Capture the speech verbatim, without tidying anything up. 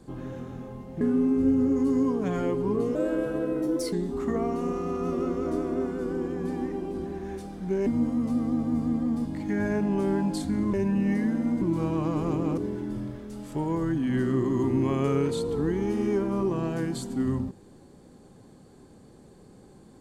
You have learned to cry, then you can learn to when you love, for you must realize through